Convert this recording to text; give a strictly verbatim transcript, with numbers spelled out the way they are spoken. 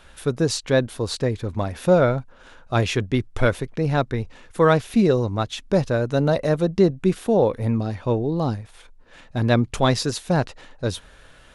for this dreadful state of my fur, I should be perfectly happy, for I feel much better than I ever did before in my whole life, and am twice as fat as